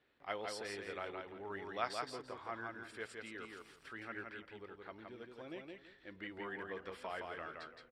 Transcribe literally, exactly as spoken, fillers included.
I will say that I would worry less about the one hundred fifty or three hundred people that are coming to the clinic and be worried about the five that aren't.